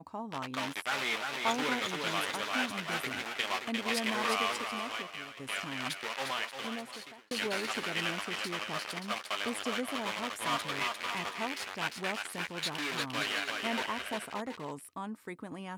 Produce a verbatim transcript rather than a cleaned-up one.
call volumes. All of our agents are currently busy, and we are not able to connect with you at this time. The most effective way to get an answer to your question is to visit our help center at help dot wealth simple dot com and access articles on frequently asked